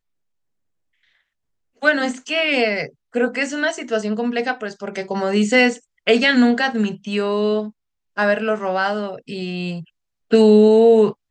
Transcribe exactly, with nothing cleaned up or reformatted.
Bueno, es que creo que es una situación compleja, pues porque como dices, ella nunca admitió haberlo robado y tú